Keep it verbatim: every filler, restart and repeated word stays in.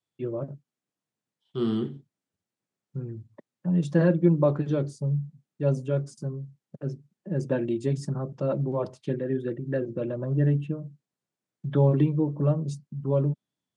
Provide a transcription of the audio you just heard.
var. Hı. Hmm. Yani işte her gün bakacaksın, yazacaksın, ez- ezberleyeceksin. Hatta bu artikelleri özellikle ezberlemen gerekiyor. Duolingo kullan, işte Duolingo